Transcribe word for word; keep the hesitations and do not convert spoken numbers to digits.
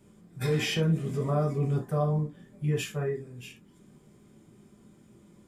deixando de lado o Natal e as feiras.